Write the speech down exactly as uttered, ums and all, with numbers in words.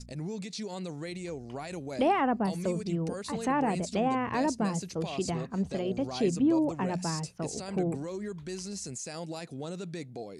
and we'll get you on the radio right away. Ɗaya a raba sau biyu a tara da ɗaya a raba sau shida. Amsar ita ce biyu a raba sau uku. It's time to grow your business and sound like one of the big boys.